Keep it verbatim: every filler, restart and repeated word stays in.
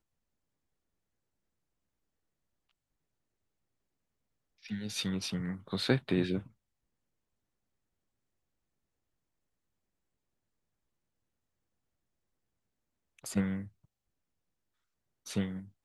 Sim, sim, sim, com certeza. Sim, sim.